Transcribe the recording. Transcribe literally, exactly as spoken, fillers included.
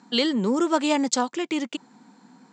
லில் நூறு வகையான சாக்லேட் இருக்கு.